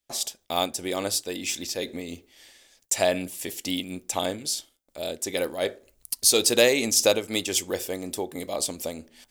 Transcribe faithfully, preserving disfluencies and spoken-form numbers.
And to be honest, they usually take me ten, fifteen times uh, to get it right. So today, instead of me just riffing and talking about something,